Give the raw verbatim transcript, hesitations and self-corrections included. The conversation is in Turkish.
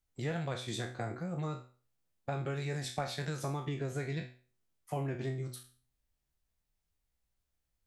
Yarın başlayacak kanka ama ben böyle yarış başladığı zaman bir gaza gelip Formula birin YouTube